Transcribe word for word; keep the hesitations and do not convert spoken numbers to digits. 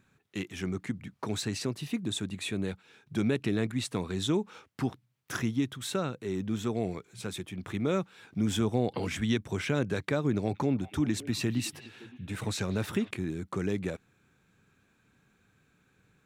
Et je m'occupe du conseil scientifique de ce dictionnaire, de mettre les linguistes en réseau pour trier tout ça. Et nous aurons, ça c'est une primeur, nous aurons en juillet prochain à Dakar une rencontre de tous les spécialistes du français en Afrique, collègues